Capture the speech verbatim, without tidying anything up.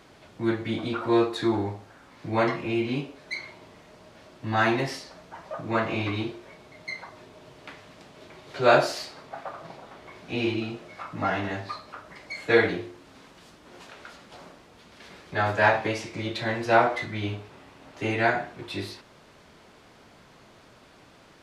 would be equal to one eighty minus one eighty plus eighty minus thirty. Now that basically turns out to be theta, which is